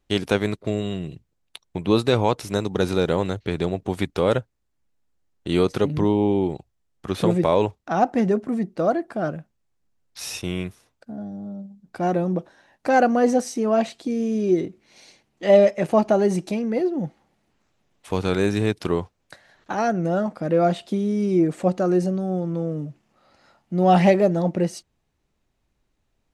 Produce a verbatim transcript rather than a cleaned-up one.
Ele tá vindo com, com duas derrotas, né, no Brasileirão, né? Perdeu uma pro Vitória e outra Sim. pro, pro Pro São Vi... Paulo. Ah, perdeu pro Vitória, cara? Sim. Ca- Caramba. Cara, mas assim, eu acho que é, é Fortaleza e quem mesmo? Fortaleza e Retrô. Ah, não, cara, eu acho que o Fortaleza não, não, não arrega não pra esse